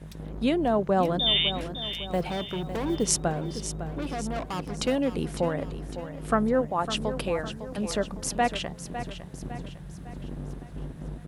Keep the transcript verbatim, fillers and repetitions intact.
You know well you enough know well enough that had we been disposed, we had no opportunity for it, from your watchful care and circumspection.